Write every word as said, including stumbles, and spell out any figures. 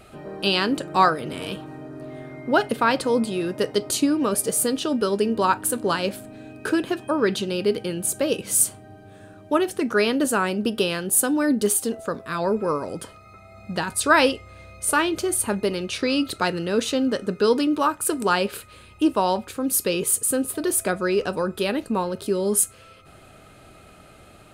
and R N A. What if I told you that the two most essential building blocks of life could have originated in space? What if the grand design began somewhere distant from our world? That's right, scientists have been intrigued by the notion that the building blocks of life evolved from space since the discovery of organic molecules